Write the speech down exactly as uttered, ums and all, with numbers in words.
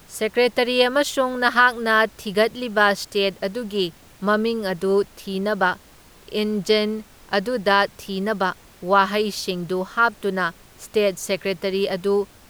secretary ꯑꯃꯁꯨꯡ ꯅꯍꯥꯛꯅ ꯊꯤꯒꯠꯂꯤꯕ state ꯑꯗꯨꯒꯤ ꯃꯃꯤꯡ ꯑꯗꯨ ꯊꯤꯅꯕ ꯏꯟꯖꯤꯟ ꯑꯗꯨꯗ ꯊꯤꯅꯕ ꯋꯥꯍꯩꯁꯤꯡꯗꯨ ꯍꯥꯞꯇꯨꯅ ꯁ꯭ꯇꯦꯠ ꯁꯦꯀ꯭ꯔꯦꯇꯔꯤ ꯑꯗꯨ